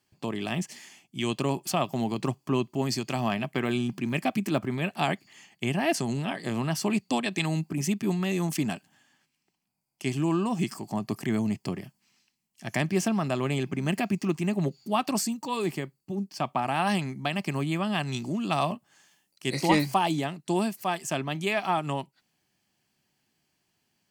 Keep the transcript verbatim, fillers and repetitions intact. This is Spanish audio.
storylines y otros, o sea, como que otros plot points y otras vainas, pero el primer capítulo, la primer arc, era eso, un arc, era una sola historia, tiene un principio, un medio y un final. Que es lo lógico cuando tú escribes una historia. Acá empieza el Mandalorian y el primer capítulo tiene como cuatro o cinco dije, o sea, paradas en vainas que no llevan a ningún lado, que es todas que... fallan, todas fallan. O sea, el man llega a... No,